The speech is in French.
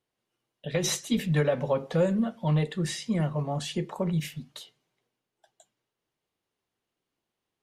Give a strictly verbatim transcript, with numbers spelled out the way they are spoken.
Restif de La Bretonne en est aussi un romancier prolifique.